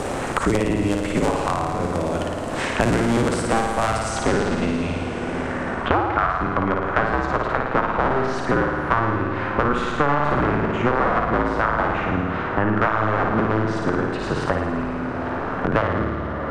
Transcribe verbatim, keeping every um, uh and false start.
Create in me a pure heart, O God, and renew a steadfast spirit within me. Do not cast me from your presence, but take your Holy Spirit from me, and restore to me the joy of your salvation, and grant me a willing spirit to sustain me. Then,